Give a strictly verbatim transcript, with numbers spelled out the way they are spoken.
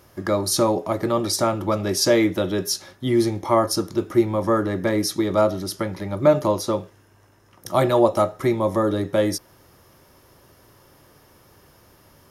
ago. So I can understand when they say that it's using parts of the Primo Verde base, we have added a sprinkling of menthol. So I know what that Primo Verde base